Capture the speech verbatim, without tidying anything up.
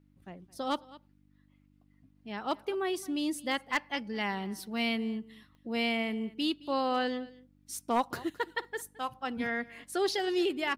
Fine. So, op- yeah, optimize means that at a glance, when when people stalk stalk on your social media